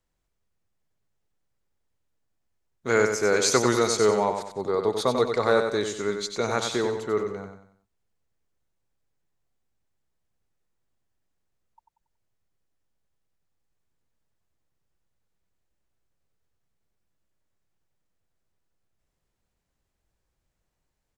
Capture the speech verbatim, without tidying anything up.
Evet ya işte bu yüzden seviyorum abi futbolu ya. doksan dakika hayat değiştiriyor. Cidden her şeyi unutuyorum ya.